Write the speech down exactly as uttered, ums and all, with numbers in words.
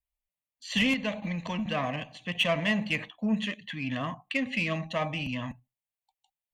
Sriedek minn kull dar, speċjalment jekk tkun triq twila, kien fihom tagħbija.